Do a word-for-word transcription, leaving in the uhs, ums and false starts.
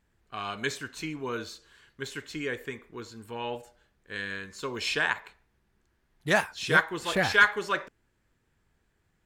Uh, Mister T was Mister T, I think, was involved, and so was Shaq. Yeah, Shaq was like Shaq, Shaq was like